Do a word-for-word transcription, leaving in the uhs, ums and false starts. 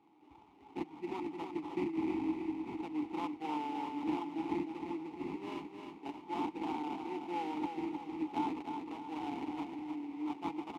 testimoni stati spesi, purtroppo non è un momento molto positivo, la squadra dopo l'opportunità purtroppo è in una fase